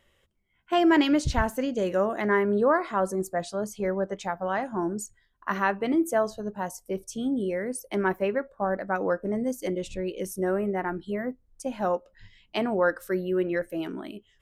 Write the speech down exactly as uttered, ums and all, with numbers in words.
Hey, my name is Chastity Daigle, and I'm your housing specialist here with Atchafalaya Homes. I have been in sales for the past fifteen years, and my favorite part about working in this industry is knowing that I'm here to help and work for you and your family.